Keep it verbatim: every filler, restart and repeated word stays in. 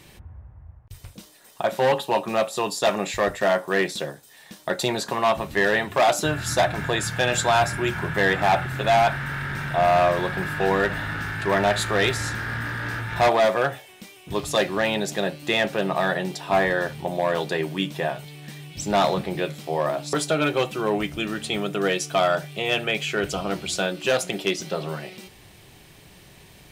Hi folks, welcome to episode seven of Short Track Racer. Our team is coming off a very impressive second place finish last week. We're very happy for that. Uh, we're looking forward to our next race. However, looks like rain is going to dampen our entire Memorial Day weekend. It's not looking good for us. We're still going to go through our weekly routine with the race car and make sure it's one hundred percent just in case it doesn't rain.